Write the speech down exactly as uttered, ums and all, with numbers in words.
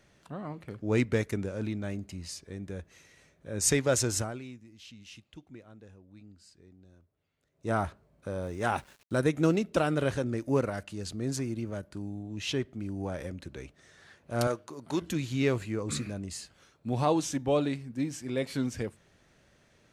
Oh, okay. Way back in the early nineties. And uh, uh, Seva Sazali, she, she took me under her wings. And uh, yeah, uh, yeah. Laat ek nou nie tranrig in my oor rakie as mense hierdie wat to shape me who I am today. Uh, good to hear of you, Ausi Nanis. Muhau Siboli, these elections have